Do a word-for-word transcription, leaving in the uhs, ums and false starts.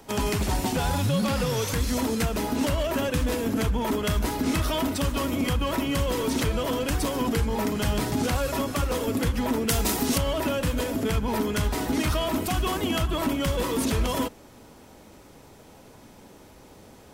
درد و بلات جونم مادر مهربونم میخوام تا دنیا دنیاست کنار تو بمونم درد و بلات جونم مادر مهربونم میخوام تا دنیا دنیاست کنار